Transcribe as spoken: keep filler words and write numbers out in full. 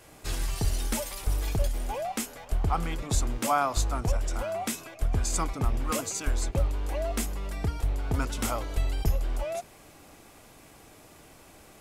I may do some wild stunts at times, but there's something I'm really serious about. Mental health.